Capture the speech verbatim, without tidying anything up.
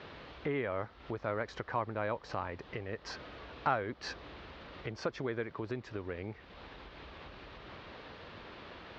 air with our extra carbon dioxide in it out in such a way that it goes into the ring,